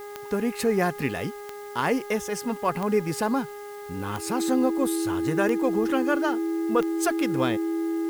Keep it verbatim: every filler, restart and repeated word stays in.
अन्तरिक्ष यात्रीलाई आइएसएसमा पठाउने दिशामा नासासँगको साझेदारीको घोषणा गर्दा म चकित भएँ।